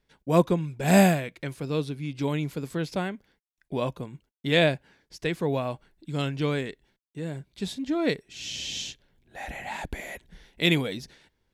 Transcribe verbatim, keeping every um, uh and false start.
Welcome back. And for those of you joining for the first time, welcome. Yeah, stay for a while. You're going to enjoy it. Yeah, just enjoy it. Shh, let it happen. Anyways,